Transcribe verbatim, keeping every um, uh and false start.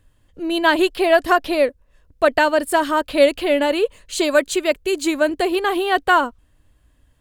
मी नाही खेळत हा खेळ. पटावरचा हा खेळ खेळणारी शेवटची व्यक्ती जिवंतही नाही आता.